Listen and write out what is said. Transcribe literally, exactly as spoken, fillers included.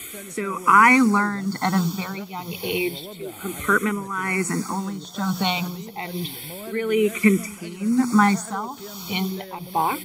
So I learned at a very young age to compartmentalize and only show things and really contain myself in a box.